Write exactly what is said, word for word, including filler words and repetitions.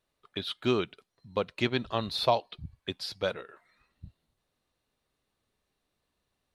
is good, but given unsalt it's better.